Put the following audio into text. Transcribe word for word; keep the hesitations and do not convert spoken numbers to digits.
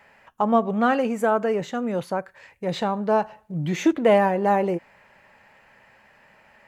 Ama bunlarla hizada yaşamıyorsak, yaşamda düşük değerlerle